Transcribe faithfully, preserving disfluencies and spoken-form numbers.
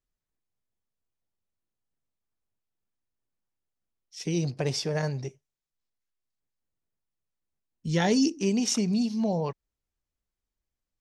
Sí, impresionante. Y ahí en ese mismo,